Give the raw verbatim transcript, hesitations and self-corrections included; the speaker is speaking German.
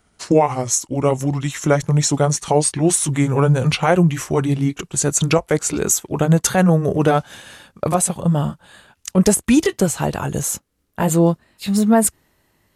vorhast oder wo du dich vielleicht noch nicht so ganz traust, loszugehen oder eine Entscheidung, die vor dir liegt, ob das jetzt ein Jobwechsel ist oder eine Trennung oder was auch immer. Und das bietet das halt alles. Also, ich muss mal,